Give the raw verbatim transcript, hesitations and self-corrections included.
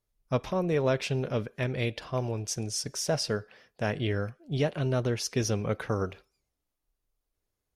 Upon the election of M A Tomlinson's successor that year, yet another schism occurred.